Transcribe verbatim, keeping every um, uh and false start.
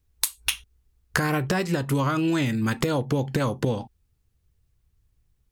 Karatac latwok angwen ma te opok te opok